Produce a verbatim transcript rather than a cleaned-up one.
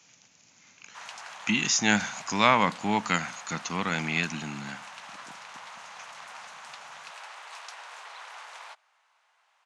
Песня Клава Кока, которая медленная.